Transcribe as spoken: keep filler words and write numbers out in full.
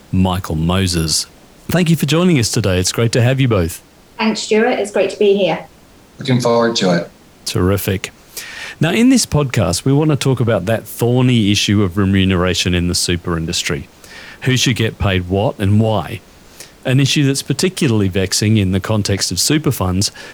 Michael Moses. Thank you for joining us today. It's great to have you both. Thanks, Stuart. It's great to be here. Looking forward to it. Terrific. Now, in this podcast, we want to talk about that thorny issue of remuneration in the super industry. Who should get paid what and why? An issue that's particularly vexing in the context of super funds